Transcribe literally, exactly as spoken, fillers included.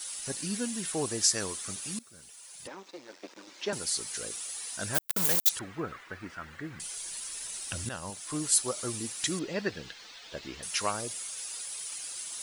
that even before they sailed from England, Doughty had become jealous of Drake and had commenced to work for his undoing. And now proofs were only too evident that he had tried